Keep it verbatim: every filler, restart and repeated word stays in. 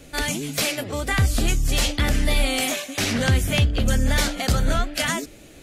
생각보다 쉽지 않네. 너의 생일과 나 에버노까지